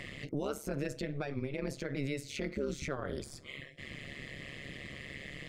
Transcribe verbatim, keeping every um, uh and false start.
was suggested by medium strategist Shekil Choice.